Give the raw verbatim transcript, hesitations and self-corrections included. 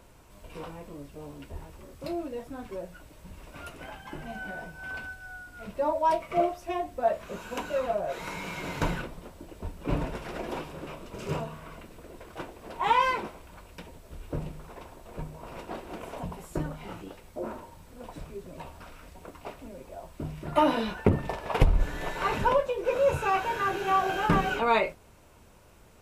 The wagon is rolling backwards. Oh, that's not good. Okay. I don't like Phillips head, but it's what there was. Oh. Ah! This stuff is so heavy. Oh, excuse me. Here we go. Oh. I told you, give me a second, I'll get out of the way. All right.